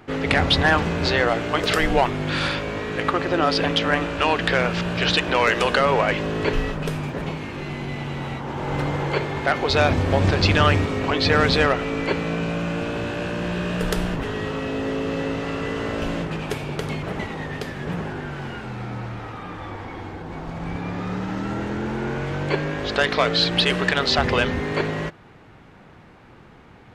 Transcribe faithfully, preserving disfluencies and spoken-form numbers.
The gap's now zero point three one. They're quicker than us entering Nord curve. Just ignore him, he'll go away. That was a one thirty-nine point zero zero. Stay close, see if we can unsettle him.